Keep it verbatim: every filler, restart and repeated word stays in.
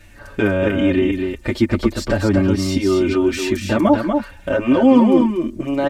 или какие-то потусторонние силы, живущие в домах, но,